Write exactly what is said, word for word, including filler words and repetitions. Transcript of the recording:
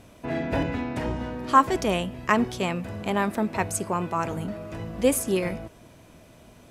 Half a day, I'm Kim, and I'm from Pepsi Guam Bottling. This year,